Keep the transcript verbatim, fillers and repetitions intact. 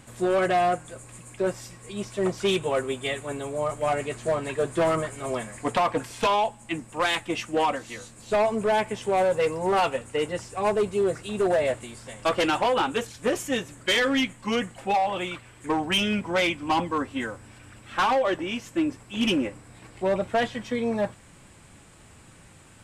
Florida, the eastern seaboard we get when the water gets warm. They go dormant in the winter. We're talking salt and brackish water here. Salt and brackish water, they love it. They just, all they do is eat away at these things. Okay, now hold on. This, this is very good quality marine grade lumber here. How are these things eating it? Well, the pressure treating the